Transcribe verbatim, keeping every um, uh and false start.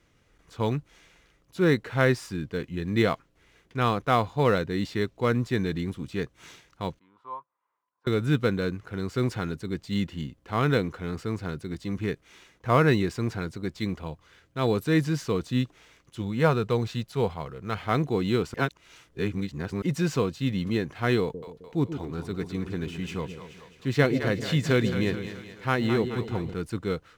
从最开始的原料，那到后来的一些关键的零组件，好，比如说这个日本人可能生产了这个记忆体，台湾人可能生产了这个晶片，台湾人也生产了这个镜头。那我这一只手机主要的东西做好了，那韩国也有生产，一只手机里面它有不同的这个晶片的需求，就像一台汽车里面它也有不同的这个